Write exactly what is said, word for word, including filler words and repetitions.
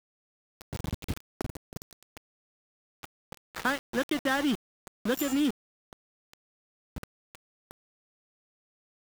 Hi, look at Daddy. Look at me.